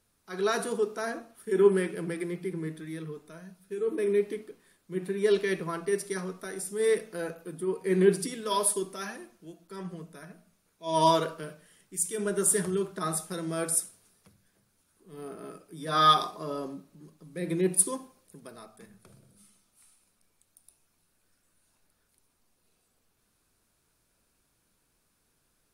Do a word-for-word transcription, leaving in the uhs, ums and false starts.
अगला जो होता है फेरोमैग्नेटिक मटेरियल होता है। फेरोमैग्नेटिक मटेरियल का एडवांटेज क्या होता है, इसमें जो एनर्जी लॉस होता है वो कम होता है और इसके मदद से हम लोग ट्रांसफार्मर्स या मैग्नेट्स को बनाते हैं।